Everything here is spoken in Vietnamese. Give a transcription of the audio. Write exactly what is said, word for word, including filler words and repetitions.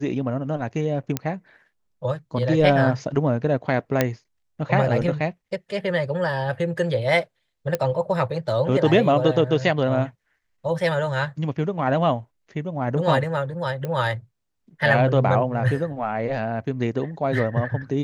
dị nhưng mà nó nó là cái ờ, phim khác. Ủa vậy Còn là cái khác ờ, hả? s- đúng rồi, cái là Quiet Place, nó Ủa khác, mà lại ở cái, nó khác. cái cái phim này cũng là phim kinh dị ấy, mà nó còn có khoa học viễn tưởng Ừ, với tôi biết lại mà, gọi tôi tôi tôi là xem rồi ờ mà. Ủa xem rồi luôn hả? Nhưng mà phim nước ngoài đúng không, phim nước ngoài đúng Đúng rồi, không? đúng rồi, đúng rồi, đúng rồi. Hay Trời là ơi, tôi mình bảo ông là mình phim nước ngoài á hả, phim gì tôi cũng coi rồi mà ông không tin.